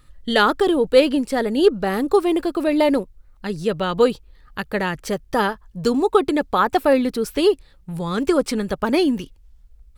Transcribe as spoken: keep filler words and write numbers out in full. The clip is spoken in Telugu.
లాకరు ఉపయోగించాలని బ్యాంకు వెనుకకు వెళ్ళాను, అయ్యబాబోయ్! అక్కడ ఆ చెత్త, దుమ్ము కొట్టిన పాత ఫైళ్లు చూస్తే వాంతి వచ్చినంత పనయింది.